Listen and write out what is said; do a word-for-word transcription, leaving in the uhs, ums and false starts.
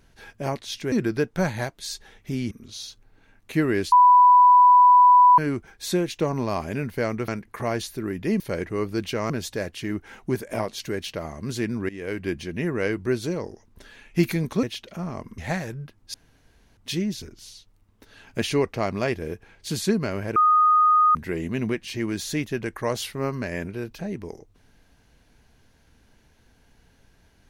outstretched that perhaps he was curious who searched online and found a Christ the Redeemer photo of the giant statue with outstretched arms in Rio de Janeiro, Brazil. He concluded arm had Jesus. A short time later, Susumu had a dream in which he was seated across from a man at a table.